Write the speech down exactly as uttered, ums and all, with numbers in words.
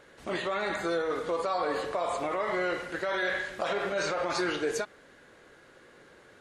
În echipament total echipat, mă rog, pe care l-a făcut Dumnezeu la Consiliul Județean.